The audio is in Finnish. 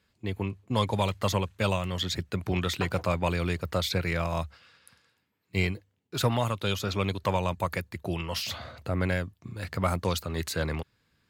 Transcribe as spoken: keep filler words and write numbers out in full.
niin kuin noin kovalle tasolle pelaa, on se sitten Bundesliga tai Valioliiga tai Serie A, niin se on mahdoton, jos ei sillä ole niin kuin tavallaan paketti kunnossa. Tämä menee ehkä vähän toistan itseäni, mutta